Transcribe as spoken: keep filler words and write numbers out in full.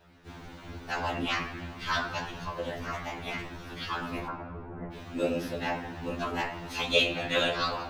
แต่วันเนี้ยทางการที่เขาไปเดินทางแต่เนี้ยทำไงครับมึงคือแบบมึงต้องแบบขยันมาเดินเอา